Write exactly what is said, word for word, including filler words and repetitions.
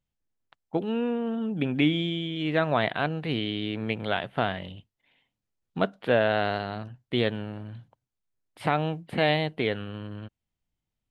Cũng mình đi ra ngoài ăn thì mình lại phải mất uh, tiền xăng xe, tiền